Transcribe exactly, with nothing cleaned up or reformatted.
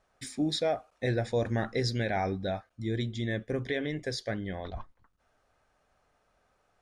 Diffusa è la forma Esmeralda, di origine propriamente spagnola.